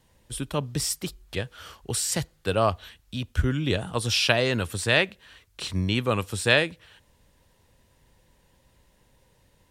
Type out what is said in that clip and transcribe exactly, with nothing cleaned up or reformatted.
Hvis du tar bestikket og setter det i pulje, altså skeiene for seg, knivene for seg,